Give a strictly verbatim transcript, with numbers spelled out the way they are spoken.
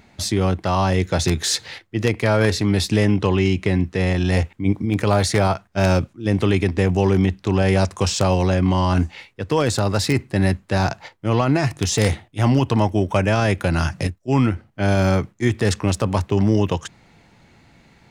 asioita aikaisiksi, miten käy esimerkiksi lentoliikenteelle, minkälaisia ää, lentoliikenteen volyymit tulee jatkossa olemaan. Ja toisaalta sitten, että me ollaan nähty se ihan muutaman kuukauden aikana, että kun ää, yhteiskunnassa tapahtuu muutoksia,